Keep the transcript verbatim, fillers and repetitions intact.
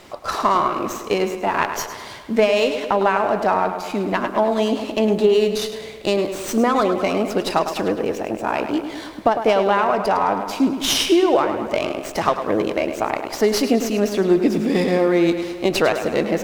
Kongs is that they allow a dog to not only engage in smelling things, which helps to relieve anxiety, but they allow a dog to chew on things to help relieve anxiety. So as you can see, Mister Luke is very interested in his